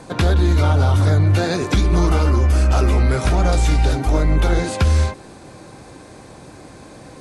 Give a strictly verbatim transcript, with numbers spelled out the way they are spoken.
Te diga la gente, ignóralo, a lo mejor así te encuentres